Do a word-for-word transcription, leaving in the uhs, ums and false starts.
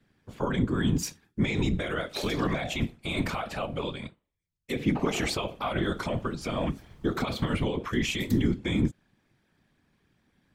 For ingredients, make me better at flavor matching and cocktail building. If you push yourself out of your comfort zone, your customers will appreciate new things